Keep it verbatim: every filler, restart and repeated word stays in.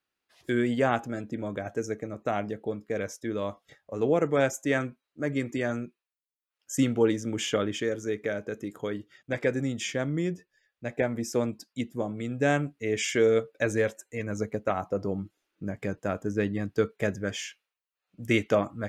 ő így átmenti magát ezeken a tárgyakon keresztül a, a lore-ba, ezt ilyen, megint ilyen szimbolizmussal is érzékeltetik, hogy neked nincs semmid, nekem viszont itt van minden, és ezért én ezeket átadom neked, tehát ez egy ilyen tök kedves Déta